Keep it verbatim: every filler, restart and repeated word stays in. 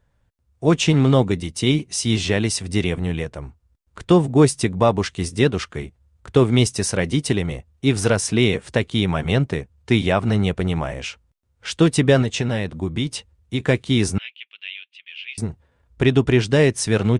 Очень много детей съезжались в деревню летом. Кто в гости к бабушке с дедушкой, кто вместе с родителями, и взрослее в такие моменты ты явно не понимаешь, что тебя начинает губить и какие знаки подает тебе жизнь, предупреждает свернуть